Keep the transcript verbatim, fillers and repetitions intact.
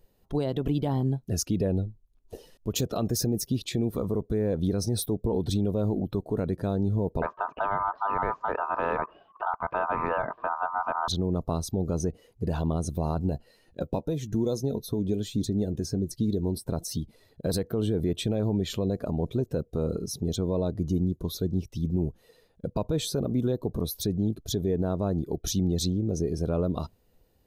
Puje, dobrý den. Hezký den. Počet antisemitských činů v Evropě výrazně stoupl od říjnového útoku radikálního palestinského na pásmo Gazy, kde Hamás vládne. Papež důrazně odsoudil šíření antisemitských demonstrací. Řekl, že většina jeho myšlenek a modliteb směřovala k dění posledních týdnů. Papež se nabídl jako prostředník při vyjednávání o příměří mezi Izraelem a